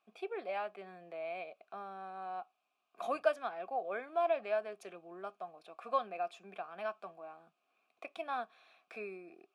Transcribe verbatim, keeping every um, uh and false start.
팁을 내야 되는데 어, 거기까지만 알고 얼마를 내야 될지를 몰랐던 거죠. 그건 내가 준비를 안 해갔던 거야. 특히나 그